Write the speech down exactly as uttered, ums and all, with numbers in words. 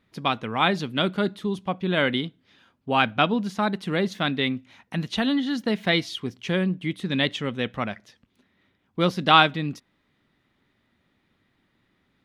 It's about the rise of no-code tools' popularity, why Bubble decided to raise funding, and the challenges they face with churn due to the nature of their product. We also dived into